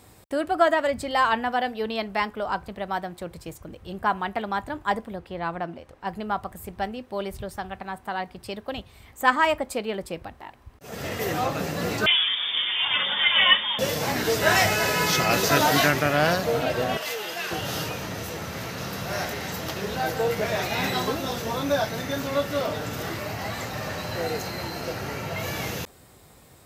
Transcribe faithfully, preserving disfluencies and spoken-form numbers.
తూర్పుగోదావరి జిల్లా అన్నవరం యూనియన్ బ్యాంకులో అగ్ని ప్రమాదం చోటు చేసుకుంది. ఇంకా మంటలు మాత్రం అదుపులోకి రావడం లేదు. అగ్నిమాపక సిబ్బంది, పోలీసులు సంఘటనా స్థలానికి చేరుకుని సహాయక చర్యలు చేపట్టారు.